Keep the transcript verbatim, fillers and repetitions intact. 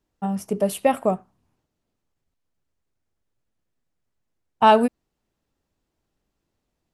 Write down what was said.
Enfin, c'était pas super, quoi. Ah oui.